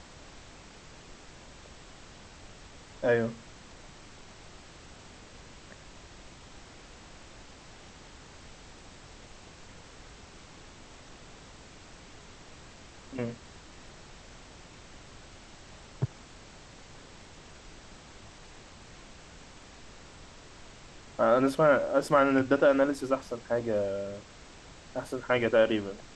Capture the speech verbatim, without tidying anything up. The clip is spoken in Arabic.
ايوه. مم. انا اسمع اسمع ان الداتا اناليسيز احسن حاجه، احسن حاجه تقريبا.